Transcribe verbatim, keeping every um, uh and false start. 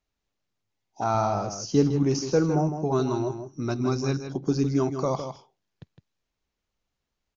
Ah! si elle voulait seulement pour un an, mademoiselle proposez-lui encore.